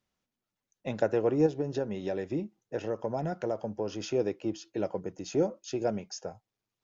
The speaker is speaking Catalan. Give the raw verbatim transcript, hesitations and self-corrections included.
En categories benjamí i aleví es recomana que la composició d'equips i la competició siga mixta.